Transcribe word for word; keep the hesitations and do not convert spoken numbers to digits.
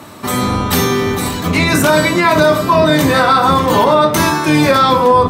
Из огня до полымя, вот и ты, а вот